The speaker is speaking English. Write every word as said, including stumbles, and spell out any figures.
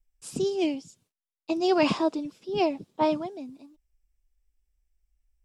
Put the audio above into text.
seers, and they were held in fear by women.